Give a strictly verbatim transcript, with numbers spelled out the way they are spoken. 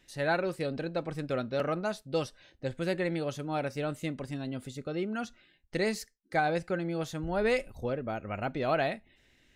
Será reducido un treinta por ciento durante dos rondas. dos. Después de que el enemigo se mueva recibirá un cien por ciento de daño físico de himnos. tres. Cada vez que un enemigo se mueve... Joder, va, va rápido ahora, ¿eh?